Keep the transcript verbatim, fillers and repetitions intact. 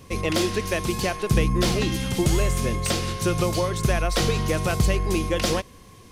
And music that be captivating he who listens to the words that I speak as I take me a drink.